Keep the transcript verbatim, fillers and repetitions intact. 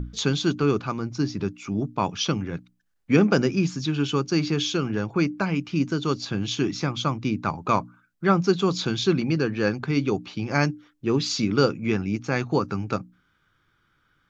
城市都有他们自己的主保圣人。原本的意思就是说，这些圣人会代替这座城市向上帝祷告，让这座城市里面的人可以有平安、有喜乐、远离灾祸等等。